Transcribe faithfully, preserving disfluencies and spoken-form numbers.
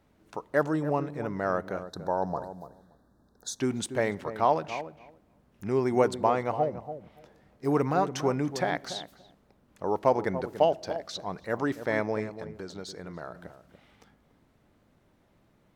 for everyone in America to borrow money. Students paying for college, newlyweds buying a home. It would amount to a new tax, a Republican default tax on every family and business in America.